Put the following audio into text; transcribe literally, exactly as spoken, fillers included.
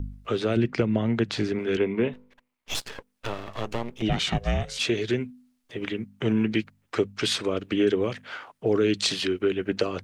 Özellikle manga çizimlerinde işte e, adam yaşadığı şehrin ne bileyim ünlü bir köprüsü var, bir yeri var. Orayı çiziyor böyle bir dağ